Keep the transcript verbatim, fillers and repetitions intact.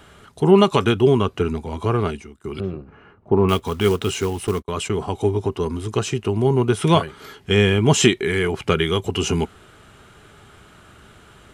コロナ禍でどうなってるのかわからない状況です、うん、コロナ禍で私はおそらく足を運ぶことは難しいと思うのですが、はい、えー、もし、えー、お二人が今年も